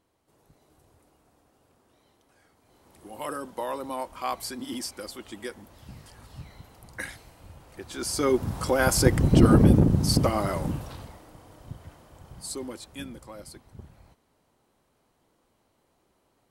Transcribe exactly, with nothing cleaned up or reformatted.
Water, barley malt, hops, and yeast. That's what you're getting. It's just so classic German style. So much in the classic